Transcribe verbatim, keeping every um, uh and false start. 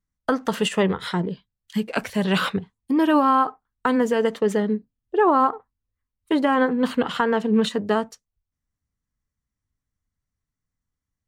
ألطف شوي مع حالي، هيك أكثر رحمة، إنه رواق، أنا زادت وزن، رواق، فيش داعي نخنق حالنا في المشدات.